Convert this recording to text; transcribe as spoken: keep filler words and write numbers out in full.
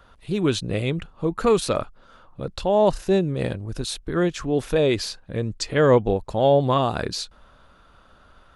He was named Hokosa, a tall, thin man with a spiritual face and terrible calm eyes.